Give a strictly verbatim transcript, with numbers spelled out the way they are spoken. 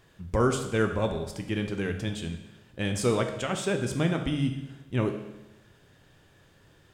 burst their bubbles to get into their attention. And so, like Josh said, this might not be, you know,